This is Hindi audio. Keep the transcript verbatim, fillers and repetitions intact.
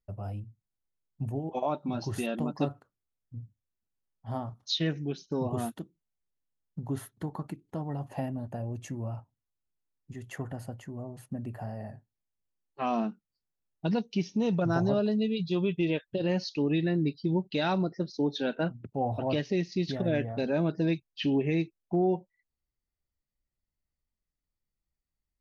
भाई वो बहुत मस्त यार, गुस्तों का। मतलब हाँ। शेफ गुस्तो, हाँ। गुस्तो गुस्तों का कितना बड़ा फैन होता है वो चूहा, जो छोटा सा चूहा उसमें दिखाया है। हाँ, मतलब किसने, बनाने बहुत वाले ने भी, जो भी डायरेक्टर है, स्टोरी लाइन लिखी, वो क्या मतलब सोच रहा था, और बहुत कैसे इस चीज को प्यारी ऐड कर यार। रहा है, मतलब एक चूहे को